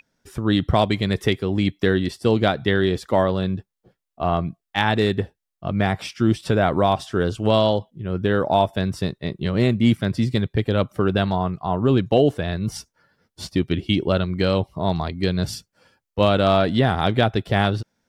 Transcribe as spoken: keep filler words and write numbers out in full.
three probably going to take a leap there. You still got Darius Garland, um, added uh, Max Strus to that roster as well. You know, their offense and, and you know and defense, he's going to pick it up for them on on really both ends. Stupid Heat let him go. Oh my goodness. But uh, yeah, I've got the Cavs